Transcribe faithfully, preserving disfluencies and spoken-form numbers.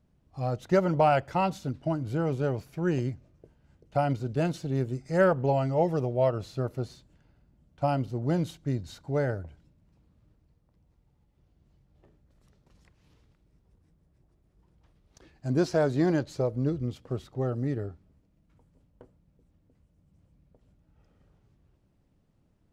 Uh, it's given by a constant zero point zero zero three times the density of the air blowing over the water surface times the wind speed squared. And this has units of newtons per square meter.